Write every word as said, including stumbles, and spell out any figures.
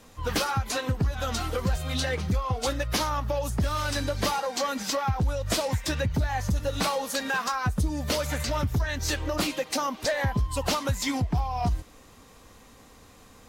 The vibes and the rhythm, the rest we let go. When the convo's done and the bottle runs dry, we'll toast to the clash, to the lows and the highs. Two voices, one friendship, no need to compare. So come as you are.